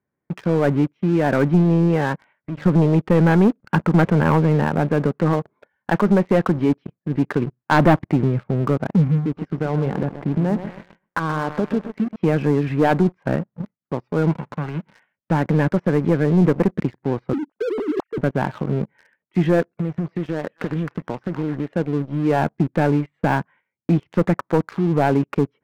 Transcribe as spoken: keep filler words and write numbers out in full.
rodičov a detí a rodiny a výchovnými témami. A tu ma to naozaj navádza do toho, ako sme si ako deti zvykli adaptívne fungovať. Mm-hmm. Deti sú veľmi adaptívne. A to, čo cítia, že je žiaduce vo svojom okolí, tak na to sa vedia veľmi dobre prispôsobiť záchovne. Čiže myslím si, že keď sme tu posadili desať ľudí a pýtali sa ich, čo tak počúvali, keď